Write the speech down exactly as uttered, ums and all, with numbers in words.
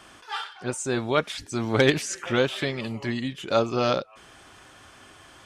As they watched the waves crashing into each other,